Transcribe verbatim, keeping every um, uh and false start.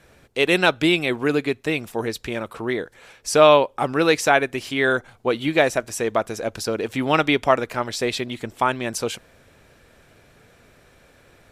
it ended up being a really good thing for his piano career. So I'm really excited to hear what you guys have to say about this episode. If you want to be a part of the conversation, you can find me on social media.